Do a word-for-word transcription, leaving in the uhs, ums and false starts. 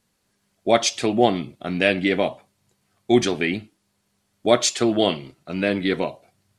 Watched till one and then gave up. Ogilvy. Watched till one and then gave up.